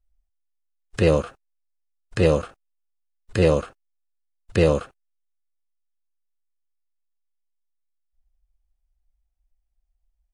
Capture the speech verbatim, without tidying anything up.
peor, peor, peor, peor.